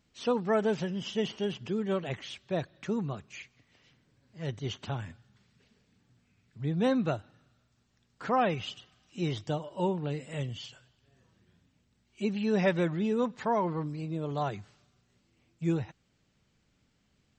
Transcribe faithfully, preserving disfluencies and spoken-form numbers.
So, brothers and sisters, do not expect too much at this time. Remember, Christ is the only answer. If you have a real problem in your life, you